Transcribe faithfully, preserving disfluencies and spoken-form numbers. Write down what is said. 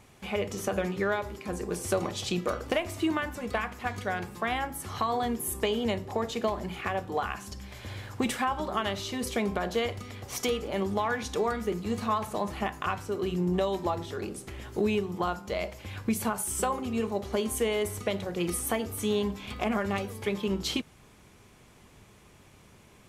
headed to Southern Europe because it was so much cheaper. The next few months we backpacked around France, Holland, Spain, and Portugal and had a blast. We traveled on a shoestring budget, stayed in large dorms and youth hostels, had absolutely no luxuries. We loved it. We saw so many beautiful places, spent our days sightseeing, and our nights drinking cheap